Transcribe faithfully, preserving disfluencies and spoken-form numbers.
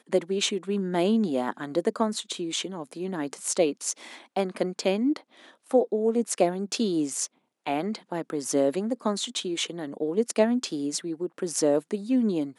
that we should remain here under the Constitution of the United States and contend for all its guarantees, and by preserving the Constitution and all its guarantees, we would preserve the Union